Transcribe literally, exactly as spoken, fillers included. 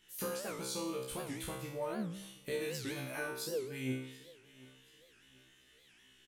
First episode of twenty twenty-one. It has been absolutely